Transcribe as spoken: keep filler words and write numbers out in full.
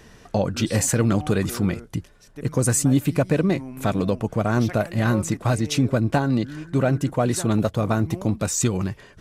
oggi essere un autore di fumetti e cosa significa per me farlo dopo quaranta e anzi quasi cinquanta anni durante i quali sono andato avanti con passione,